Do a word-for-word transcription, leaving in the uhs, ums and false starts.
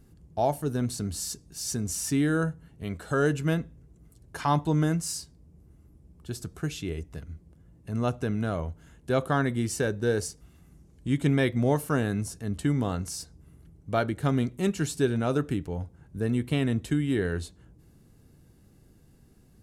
offer them some s- sincere encouragement, compliments. Just appreciate them and let them know. Dale Carnegie said this: you can make more friends in two months by becoming interested in other people than you can in two years